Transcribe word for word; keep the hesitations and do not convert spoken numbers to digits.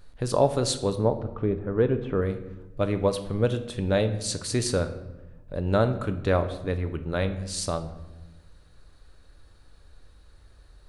His office was not declared hereditary, but he was permitted to name his successor, and none could doubt that he would name his son.